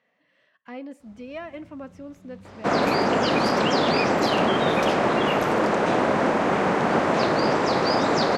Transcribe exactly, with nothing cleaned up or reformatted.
Eines der Informationsnetzwerke